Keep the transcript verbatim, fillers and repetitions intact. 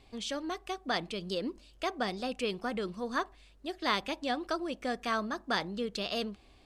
số mắc các bệnh truyền nhiễm, các bệnh lây truyền qua đường hô hấp, nhất là các nhóm có nguy cơ cao mắc bệnh như trẻ em.